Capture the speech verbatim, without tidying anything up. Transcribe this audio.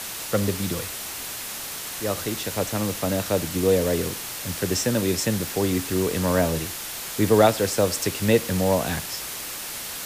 from the vidoy. And for the sin that we have sinned before you through immorality, we've aroused ourselves to commit immoral acts.